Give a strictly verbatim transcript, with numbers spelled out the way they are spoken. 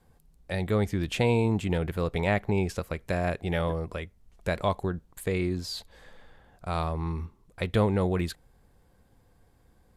and going through the change, you know, developing acne, stuff like that, you know, like that awkward phase. Um, I don't know what he's